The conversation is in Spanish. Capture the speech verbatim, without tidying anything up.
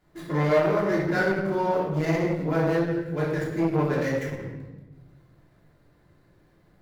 El programador británico James Waddell fue testigo del hecho.